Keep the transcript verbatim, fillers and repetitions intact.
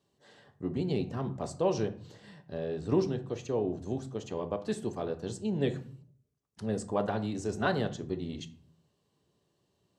W Lublinie i tam pastorzy z różnych kościołów, dwóch z kościoła baptystów, ale też z innych, składali zeznania, czy byli